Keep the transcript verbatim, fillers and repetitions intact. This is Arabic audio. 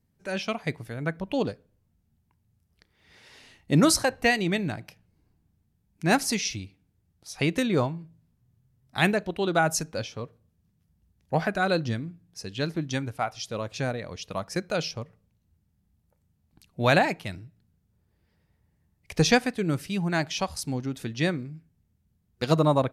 اشهر حيكون في عندك بطولة. النسخة الثانية منك نفس الشيء، صحيت اليوم عندك بطولة بعد ستة أشهر، رحت على الجيم، سجلت في الجيم، دفعت اشتراك شهري أو اشتراك ستة أشهر، ولكن اكتشفت إنه في هناك شخص موجود في الجيم بغض النظر